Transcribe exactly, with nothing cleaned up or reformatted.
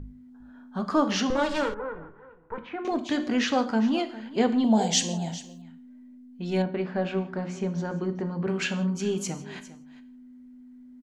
А как же моя мама? Почему ты пришла ко мне и обнимаешь меня? Я прихожу ко всем забытым и брошенным детям.